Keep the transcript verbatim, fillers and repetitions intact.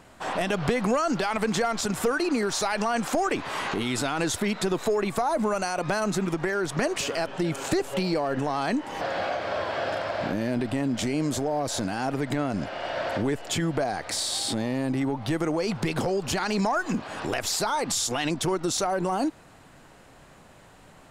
And a big run. Donovan Johnson thirty, near sideline forty. He's on his feet to the forty-five, run out of bounds into the Bears bench at the fifty-yard line. And again, James Lawson out of the gun with two backs. And he will give it away. Big hole, Johnny Martin. Left side, slanting toward the sideline.